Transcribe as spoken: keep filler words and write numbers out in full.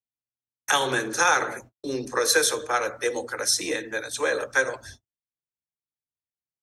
aumentar un proceso para democracia en Venezuela, pero